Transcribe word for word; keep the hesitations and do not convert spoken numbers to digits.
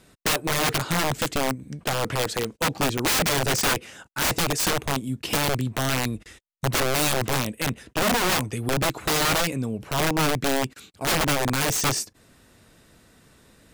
But when I look at one hundred fifty dollars pair of, say, Oakleys or Ray-Bans, I say, I think at some point you can be buying the Ray brand. And don't get me wrong, they will be quality, and they will probably be arguably the nicest